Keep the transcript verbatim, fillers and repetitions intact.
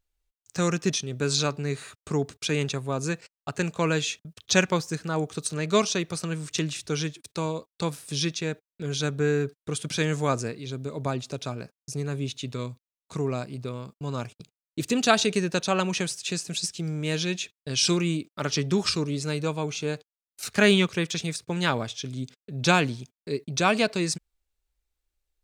teoretycznie, bez żadnych prób przejęcia władzy, a ten koleś czerpał z tych nauk to, co najgorsze i postanowił wcielić w to, ży- w to, to w życie, żeby po prostu przejąć władzę i żeby obalić T'Challę z nienawiści do króla i do monarchii. I w tym czasie, kiedy T'Challa musiał się z tym wszystkim mierzyć, Shuri, a raczej duch Shuri znajdował się w krainie, o której wcześniej wspomniałaś, czyli Djali. I Djalia to jest